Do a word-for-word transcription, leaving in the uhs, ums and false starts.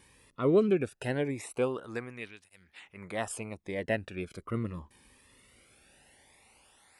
I wondered if Kennedy still eliminated him in guessing at the identity of the criminal.